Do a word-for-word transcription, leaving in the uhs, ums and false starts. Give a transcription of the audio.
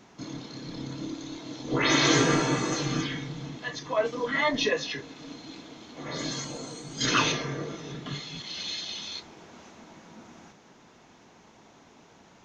That's quite a little hand gesture.